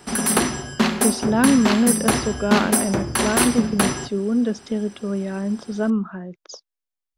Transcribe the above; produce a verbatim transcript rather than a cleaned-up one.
Bislang mangelt es sogar an einer klaren Definition des territorialen Zusammenhalts.